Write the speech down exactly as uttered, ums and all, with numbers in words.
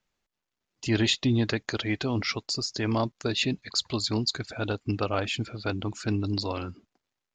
Die Richtlinie deckt Geräte und Schutzsysteme ab, welche in explosionsgefährdeten Bereichen Verwendung finden sollen.